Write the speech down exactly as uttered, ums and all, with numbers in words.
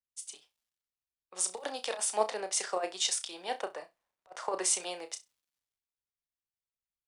В сборнике рассмотрены психологические методы, подходы семейной психологии.